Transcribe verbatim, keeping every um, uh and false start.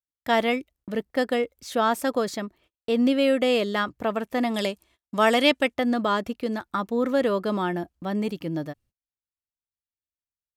കരൾ, വൃക്കകൾ, ശ്വാസകോശം എന്നിവയുടെയെല്ലാം പ്രവർത്തനങ്ങളെ വളരെ പെട്ടെന്ന് ബാധിക്കുന്ന അപൂർവ രോഗമാണ് വന്നിരിക്കുന്നത്